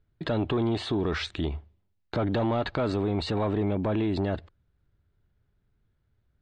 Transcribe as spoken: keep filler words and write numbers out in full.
Антоний Сурожский. Когда мы отказываемся во время болезни от